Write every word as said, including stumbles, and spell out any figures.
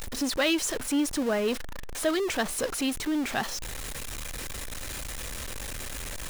But as wave succeeds to wave, so interest succeeds to interest.